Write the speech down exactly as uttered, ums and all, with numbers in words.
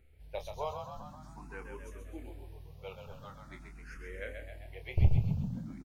Das Wort von der Wurzel U, welches eigentlich schwer, gewichtig